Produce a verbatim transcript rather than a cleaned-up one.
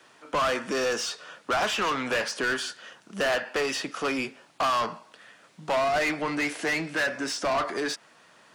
by this rational investors that basically um, buy when they think that the stock is